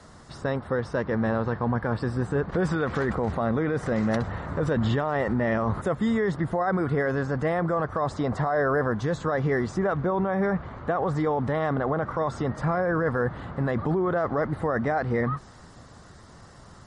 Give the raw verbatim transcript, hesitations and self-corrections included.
Sank for a second, man. I was like, oh my gosh, is this it? This is a pretty cool find. Look at this thing, man. It's a giant nail. So a few years before I moved here, there's a dam going across the entire river just right here. You see that building right here? That was the old dam, and it went across the entire river, and they blew it up right before I got here.